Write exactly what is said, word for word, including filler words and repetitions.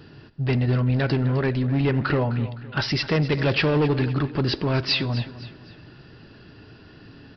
Venne denominato in onore di William Cromie, assistente glaciologo del gruppo d'esplorazione.